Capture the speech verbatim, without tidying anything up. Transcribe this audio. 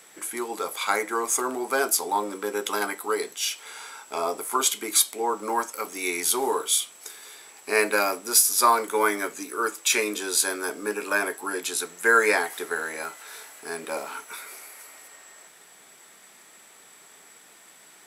field of hydrothermal vents along the mid-Atlantic ridge, uh, the first to be explored north of the Azores. And uh, this is ongoing of the Earth changes, and that mid-Atlantic ridge is a very active area. And uh,